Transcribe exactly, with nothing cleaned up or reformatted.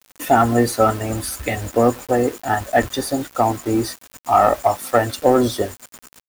Family surnames in Berkeley and adjacent counties are of French origin.